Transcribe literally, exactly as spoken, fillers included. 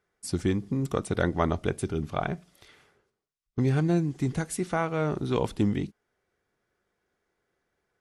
zu finden. Gott sei Dank waren noch Plätze drin frei. Und wir haben dann den Taxifahrer so auf dem Weg